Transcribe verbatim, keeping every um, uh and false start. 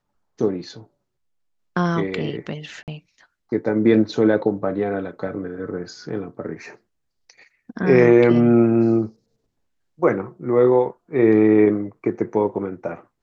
chorizo, Ah, ok, que, perfecto. que también suele acompañar a la carne de res en la parrilla. Ah, ok. Em, bueno, luego, em, ¿qué te puedo comentar?